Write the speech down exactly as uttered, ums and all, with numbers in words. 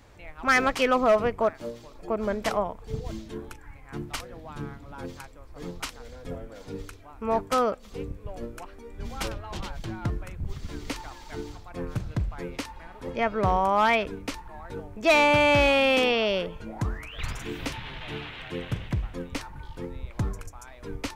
ไม่เมื่อกี้เราเผลอไปกดกดเหมือนจะออกนะครับเราก็จะวางราชาโจรสลัดกันโมเกอร์ทิ้งลงวะหรือว่าเราอาจจะไปคุ้นชินกับแบบธรรมดาเกินไปนะครับเรียบร้อยเย้